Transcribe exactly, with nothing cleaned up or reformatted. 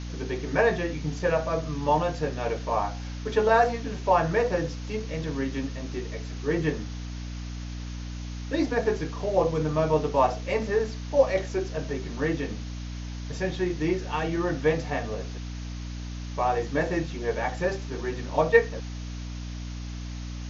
For the Beacon Manager, you can set up a monitor notifier, which allows you to define methods did enter region and did exit region. These methods are called when the mobile device enters or exits a Beacon region. Essentially, these are your event handlers. Via these methods, you have access to the region object